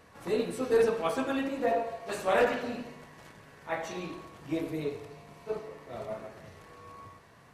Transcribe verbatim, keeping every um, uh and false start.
Very, so there is a possibility that the Swarajati actually gave way. So, uh,